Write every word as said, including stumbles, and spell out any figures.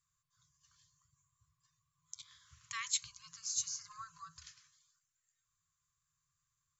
тачки две тысячи седьмой год